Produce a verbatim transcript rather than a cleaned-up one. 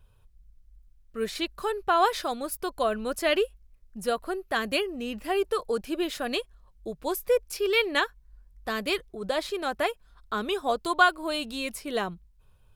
প্রশিক্ষণ পাওয়া সমস্ত কর্মচারী যখন তাঁদের নির্ধারিত অধিবেশনে উপস্থিত ছিলেন না, তাঁদের উদাসীনতায় আমি হতবাক হয়ে গিয়েছিলাম!